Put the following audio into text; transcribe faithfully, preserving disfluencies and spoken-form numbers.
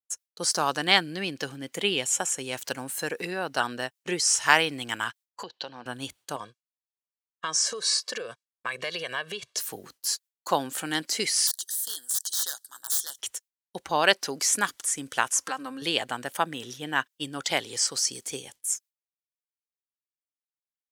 då staden ännu inte hunnit resa sig efter de förödande rysshärjningarna sjuttonhundranitton. Hans hustru, Magdalena Wittfot, kom från en tysk-finsk köpmannasläkt och paret tog snabbt sin plats bland de ledande familjerna i Norrtälje societet.